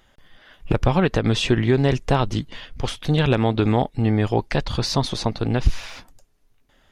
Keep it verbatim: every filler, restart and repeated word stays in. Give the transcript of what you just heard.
La parole est à Monsieur Lionel Tardy, pour soutenir l'amendement numéro quatre cent soixante-neuf.